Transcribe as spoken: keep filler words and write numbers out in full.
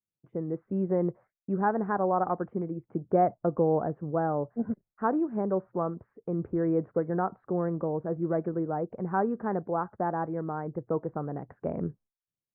this season, you haven't had a lot of opportunities to get a goal as well. Mm-hmm. How do you handle slumps in periods where you're not scoring goals as you regularly like, and how do you kind of block that out of your mind to focus on the next game?